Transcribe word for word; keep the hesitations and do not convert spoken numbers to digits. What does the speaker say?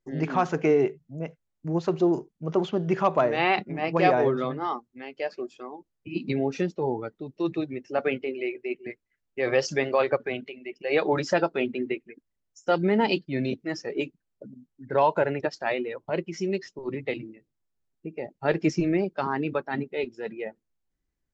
दिखा सके, वो सब जो मतलब उसमें दिखा पाए। मैं मैं क्या बोल रहा हूँ ना, मैं क्या सोच रहा हूँ कि इमोशंस तो होगा। तू तू तू मिथिला पेंटिंग ले देख ले, या वेस्ट बंगाल का पेंटिंग देख ले, या उड़ीसा का पेंटिंग देख ले, सब में ना एक यूनिकनेस है, एक ड्रॉ करने का स्टाइल है, हर किसी में एक स्टोरी टेलिंग है, ठीक है, हर किसी में कहानी बताने का एक जरिया है।